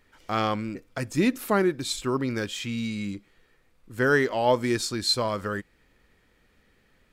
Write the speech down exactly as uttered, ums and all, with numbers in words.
Um, I did find it disturbing that she very obviously saw a very